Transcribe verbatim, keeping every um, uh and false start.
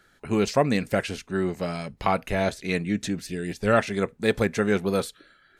who is from the Infectious Groove uh, podcast and YouTube series. They're actually going to, they played trivias with us